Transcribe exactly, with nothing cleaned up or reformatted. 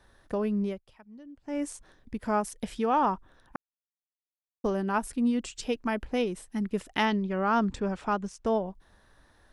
going near Camden Place, because if you are, I'm asking you to take my place and give Anne your arm to her father's door.